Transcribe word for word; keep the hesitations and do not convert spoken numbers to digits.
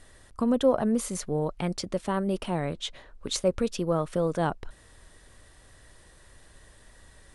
Commodore and Missus Waugh entered the family carriage, which they pretty well filled up.